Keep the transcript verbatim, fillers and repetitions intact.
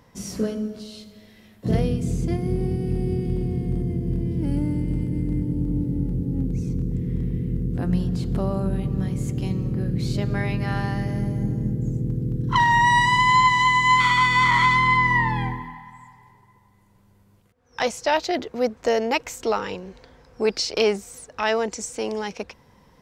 Switch places. From each pore in my skin grew shimmering eyes. I started with the next line, which is I want to sing like a